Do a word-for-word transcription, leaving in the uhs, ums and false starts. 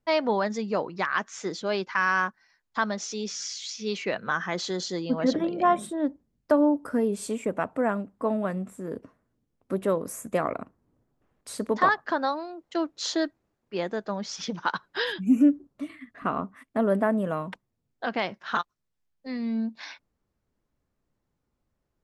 那母蚊子有牙齿，所以它它们吸吸血吗？还是是因为什我觉得应么原因？该是都可以吸血吧，不然公蚊子不就死掉了，吃不饱。它可能就吃别的东西吧。好，那轮到你喽。OK，好，嗯，